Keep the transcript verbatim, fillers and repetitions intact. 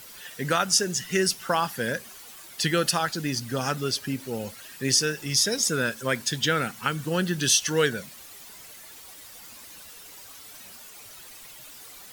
And God sends his prophet to go talk to these godless people. And he says, he says to them, like to Jonah, I'm going to destroy them.